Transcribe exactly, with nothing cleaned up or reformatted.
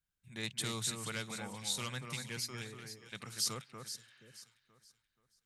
De hecho, si fuera como solamente ingreso de, de profesor,